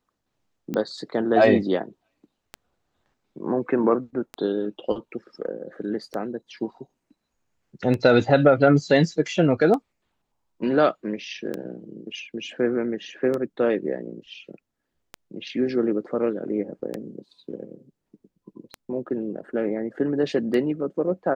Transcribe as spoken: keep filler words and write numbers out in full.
بس كان ايوه. لذيذ يعني. ممكن برضو ت- تحطه في في الليست عندك تشوفه. انت بتحب افلام الساينس فيكشن وكده؟ لا، مش مش مش فيفر مش فيفورت تايب يعني، مش مش يوجوالي بتفرج عليها، فاهم؟ بس ممكن افلام يعني، الفيلم ده شدني فاتفرجت